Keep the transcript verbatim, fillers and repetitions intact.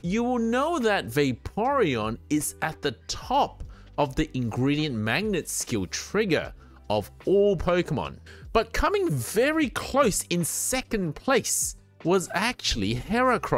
you will know that Vaporeon is at the top of the Ingredient Magnet skill trigger of all Pokemon. But coming very close in second place was actually Heracross.